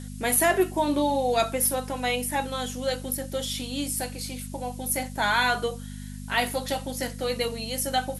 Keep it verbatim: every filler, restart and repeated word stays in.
Mas sabe quando a pessoa também, sabe, não ajuda, consertou X, só que X ficou mal consertado, aí falou que já consertou e deu isso, dá pra